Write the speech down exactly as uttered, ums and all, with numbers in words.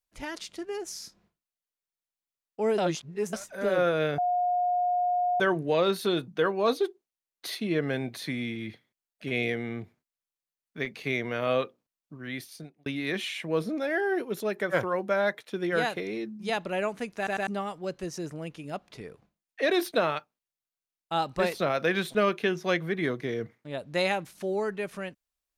attached to this? Or uh, is this the... uh, there was a there was a T M N T game that came out recently-ish, wasn't there? It was like a yeah. throwback to the yeah, arcade. Yeah, but I don't think that, that's not what this is linking up to. It is not. Uh, but it's not. They just know kids like video game. Yeah, they have four different